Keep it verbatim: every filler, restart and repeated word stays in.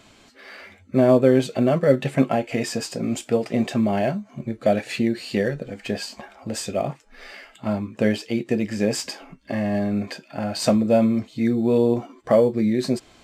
Now there's a number of different I K systems built into Maya. We've got a few here that I've just listed off. Um, there's eight that exist, and uh, some of them you will probably use.